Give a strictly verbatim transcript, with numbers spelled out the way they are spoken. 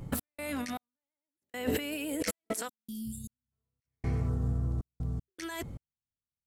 Baby, so